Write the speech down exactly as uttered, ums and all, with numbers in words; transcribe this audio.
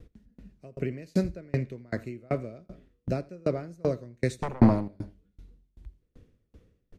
El primer assentament humà que hi va haver data d'abans de la conquesta romana.